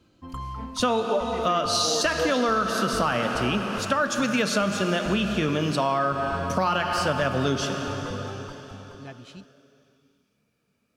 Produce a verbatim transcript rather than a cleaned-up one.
So, uh, secular society starts with the assumption that we humans are products of evolution.